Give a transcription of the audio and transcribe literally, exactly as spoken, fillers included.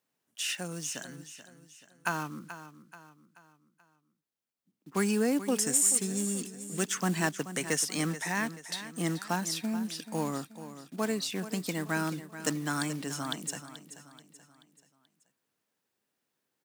chosen. Um, were you able to see which one had the biggest impact in classrooms, or what is your thinking around the nine designs? I think.